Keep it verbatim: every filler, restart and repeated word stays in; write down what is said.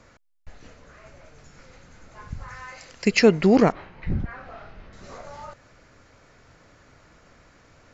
ты че дура